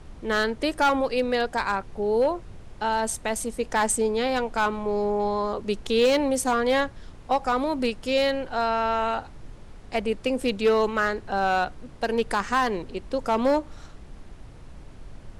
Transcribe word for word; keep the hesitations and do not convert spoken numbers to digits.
Nanti kamu email ke aku uh, spesifikasinya yang kamu bikin. Misalnya, oh kamu bikin uh, editing video man, uh, pernikahan, itu kamu